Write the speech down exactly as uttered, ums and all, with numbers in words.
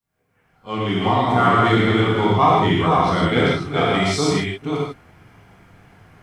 Only one Caribbean political party represented, Sunni,